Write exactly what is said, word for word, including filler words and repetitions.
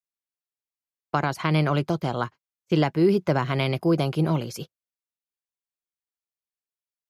Paras hänen oli totella, sillä pyyhittävä hänen ne kuitenkin olisi.